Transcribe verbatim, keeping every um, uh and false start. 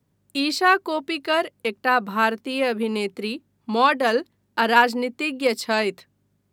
ईशा कोप्पिकर एकटा भारतीय अभिनेत्री, मॉडल आ राजनीतिज्ञ छथि।